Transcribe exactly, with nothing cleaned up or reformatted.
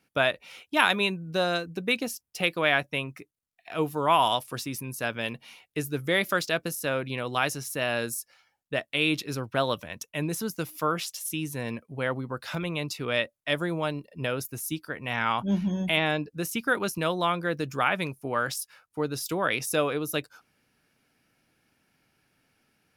But yeah, I mean, the the biggest takeaway, I think, overall for season seven is the very first episode. You know, Liza says that age is irrelevant. And this was the first season where we were coming into it. Everyone knows the secret now. Mm-hmm. And the secret was no longer the driving force for the story. So it was like,